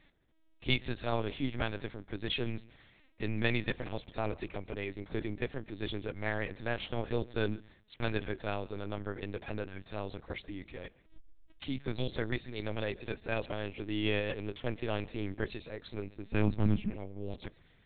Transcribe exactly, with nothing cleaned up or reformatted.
Keith has held a huge amount of different positions in many different hospitality companies, including different positions at Marriott International, Hilton, Splendid Hotels, and a number of independent hotels across the U K. Keith was also recently nominated as Sales Manager of the Year in the twenty nineteen British Excellence in Sales Management Awards.